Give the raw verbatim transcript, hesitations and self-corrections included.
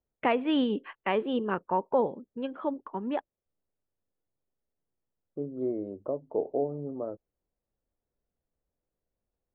Cái gì, cái gì mà có cổ nhưng không có miệng? Cái gì có cổ nhưng mà